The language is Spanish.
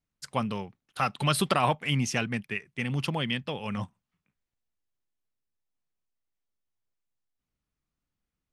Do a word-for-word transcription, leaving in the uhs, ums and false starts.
cuando, o sea, ¿cómo es tu trabajo inicialmente? ¿Tiene mucho movimiento o no?